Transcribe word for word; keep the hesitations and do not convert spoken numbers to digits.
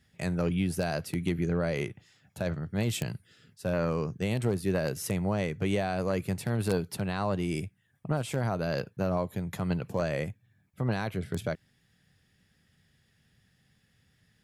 and they'll use that to give you the right type of information. So the Androids do that the same way. But yeah, like in terms of tonality, I'm not sure how that, that all can come into play from an actor's perspective.